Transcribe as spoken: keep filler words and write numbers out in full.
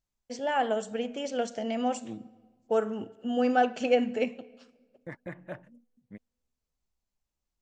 Tesla, a los British los tenemos por muy mal cliente.